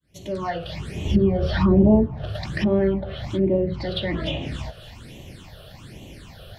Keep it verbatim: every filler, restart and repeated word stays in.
Mister Like, he is humble, kind, and goes to church.